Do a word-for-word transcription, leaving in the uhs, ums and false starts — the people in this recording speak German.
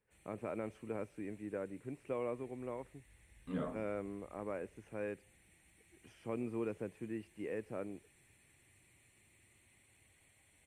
An der anderen Schule hast du irgendwie da die Künstler oder so rumlaufen. Ja. Ähm, aber es ist halt schon so, dass natürlich die Eltern